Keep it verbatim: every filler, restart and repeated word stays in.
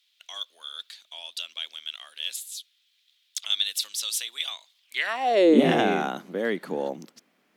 artwork, all done by women artists. Um, and it's from So Say We All. Yay! Yeah, very cool.